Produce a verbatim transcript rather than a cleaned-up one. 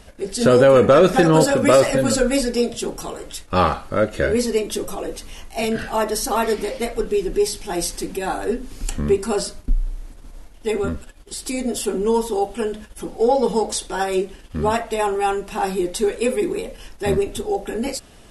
So they were both in Auckland? Both it was a residential college. Ah, okay. A residential college. And I decided that that would be the best place to go mm. because there were mm. students from North Auckland, from all the Hawke's Bay, mm. right down around Pāhia Tour, everywhere. They mm. went to Auckland. That's